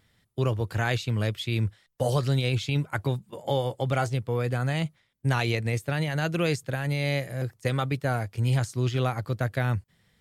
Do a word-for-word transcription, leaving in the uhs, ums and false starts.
urob krajším, lepším, pohodlnejším, ako obrazne povedané, na jednej strane. A na druhej strane chcem, aby tá kniha slúžila ako taká